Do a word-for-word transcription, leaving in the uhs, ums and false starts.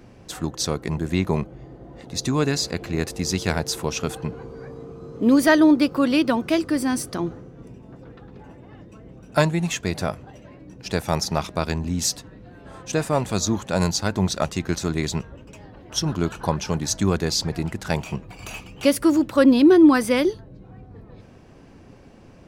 Das Flugzeug in Bewegung. Die Stewardess erklärt die Sicherheitsvorschriften. Nous allons décoller dans quelques instants. Ein wenig später. Stefans Nachbarin liest. Stefan versucht, einen Zeitungsartikel zu lesen. Zum Glück kommt schon die Stewardess mit den Getränken. Qu'est-ce que vous prenez, mademoiselle?